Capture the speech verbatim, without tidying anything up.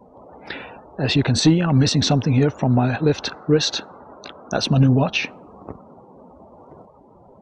As you can see, I'm missing something here from my left wrist. That's my new watch.